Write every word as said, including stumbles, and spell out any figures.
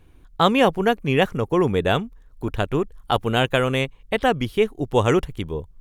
আমি আপোনাক নিৰাশ নকৰোঁ, মেডাম। কোঠাটোত আপোনাৰ কাৰণে এটা বিশেষ উপহাৰো থাকিব।